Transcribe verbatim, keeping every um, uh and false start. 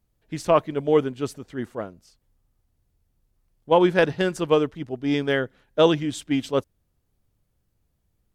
He's talking to more than just the three friends. While we've had hints of other people being there, Elihu's speech lets